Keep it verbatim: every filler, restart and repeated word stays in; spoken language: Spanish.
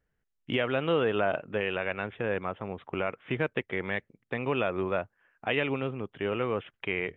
Y hablando de la, de la ganancia de masa muscular, fíjate que me tengo la duda. Hay algunos nutriólogos que